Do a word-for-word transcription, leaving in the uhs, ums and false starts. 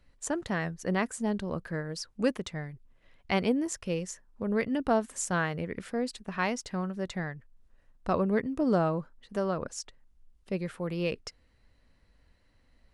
Sometimes an accidental occurs with the turn, and in this case, when written above the sign, it refers to the highest tone of the turn, but when written below, to the lowest. Figure forty-eight.